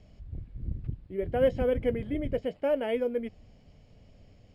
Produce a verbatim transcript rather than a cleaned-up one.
Libertad de saber que mis límites están ahí donde mis